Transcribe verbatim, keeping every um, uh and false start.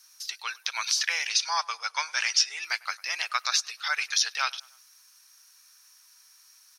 demonstreeris maapõuekonverentsil ilmekalt Ene Kadastik haridus- ja teadus-